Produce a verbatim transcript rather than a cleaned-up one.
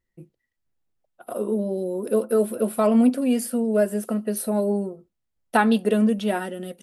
O, eu, eu, eu falo muito isso, às vezes, quando o pessoal tá migrando de área, né?